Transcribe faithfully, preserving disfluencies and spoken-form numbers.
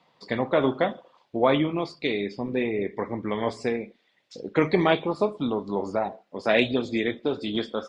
que no caducan, o hay unos que son de, por ejemplo, no sé, creo que Microsoft los, los da, o sea, ellos directos y ellos estás